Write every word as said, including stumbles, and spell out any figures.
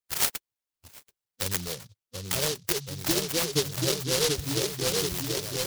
anymore. I don't